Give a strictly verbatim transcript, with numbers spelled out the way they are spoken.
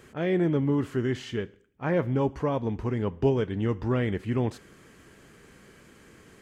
I ain't in the mood for this shit. I have no problem putting a bullet in your brain if you don't...